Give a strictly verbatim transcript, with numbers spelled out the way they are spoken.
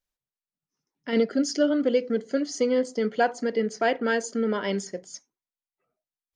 Eine Künstlerin belegt mit fünf Singles den Platz mit den zweitmeisten Nummer-eins-Hits.